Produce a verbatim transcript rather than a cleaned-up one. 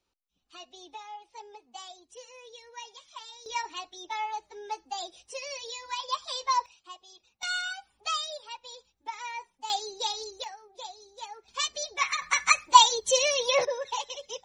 Happy birthday to you, hey yo, happy birthday to you, hey bo, happy birthday, happy birthday, yay yo, yay yo, happy birthday to you.